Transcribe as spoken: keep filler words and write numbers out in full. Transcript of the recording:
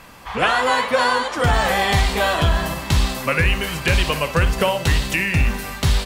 I like a dragon. My name is Denny, but my friends call me D.